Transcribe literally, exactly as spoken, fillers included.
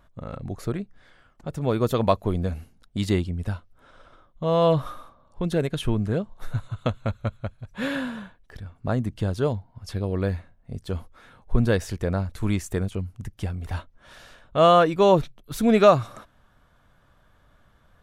어, 목소리? 하여튼 뭐 이것저것 맡고 있는 이재익입니다. 어, 혼자 하니까 좋은데요? 그래요. 많이 느끼하죠? 제가 원래 있죠. 혼자 있을 때나 둘이 있을 때는 좀 느끼합니다. 아, 이거 승훈이가